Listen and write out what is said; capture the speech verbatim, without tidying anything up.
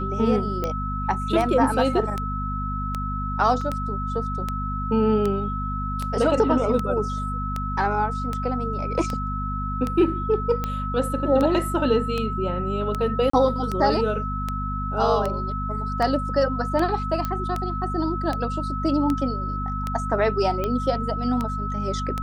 اللي هي امم الافلام شفتي بقى انسايدر؟ مثلا. اه شفته شفته امم ده شفته كان ما حلو قوي برضه. فهمتوش. انا ما اعرفش مشكله مني أجل. بس كنت بحسه لذيذ يعني، هو كان باين هو طفل مختلف صغير. اه اه يعني هو مختلف وكده، بس انا محتاجه حاسه مش عارفه ليه، حاسه ان ممكن لو شفته التاني ممكن استوعبه يعني، لان في اجزاء منه ما فهمتهاش كده.